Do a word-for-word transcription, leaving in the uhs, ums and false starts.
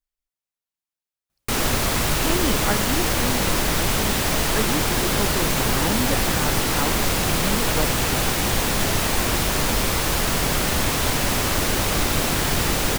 Hey, are you feeling are you feeling overwhelmed about how to communicate what